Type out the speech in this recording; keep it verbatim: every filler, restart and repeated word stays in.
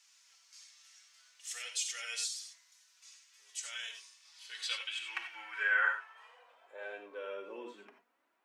Friend's dressed. We'll try and fix up his ubu there. And uh, those are